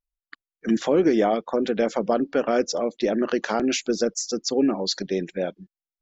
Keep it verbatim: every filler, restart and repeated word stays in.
Im Folgejahr konnte der Verband bereits auf die amerikanisch besetzte Zone ausgedehnt werden.